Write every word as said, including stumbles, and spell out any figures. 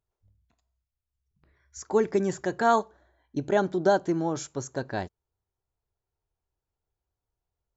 Сколько ни скакал, и прям туда ты можешь поскакать.